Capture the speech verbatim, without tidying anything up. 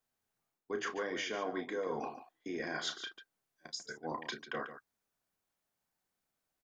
"Which way shall we go?" he asked, as they walked in the dark.